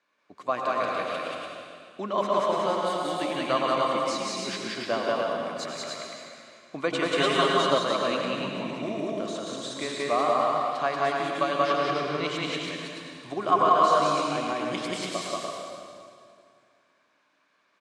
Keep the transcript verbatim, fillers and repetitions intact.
Guck weiter. Unaufgefordert wurde ihnen dann noch medizinische Werbung angezeigt. Um welche Firma es dabei ging und wo das Bußgeld war, teilte die bayerische Behörde nicht mit. Wohl aber, dass sie ein Gerichtsverfahren